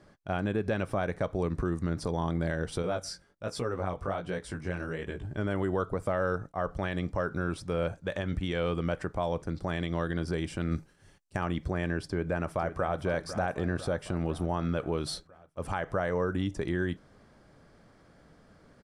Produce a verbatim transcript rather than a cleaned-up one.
uh, and it identified a couple improvements along there. So that's that's sort of how projects are generated. And then we work with our our planning partners, the the M P O, the Metropolitan Planning Organization, county planners, to identify to projects. Identify that intersection was one that was of high priority to Erie.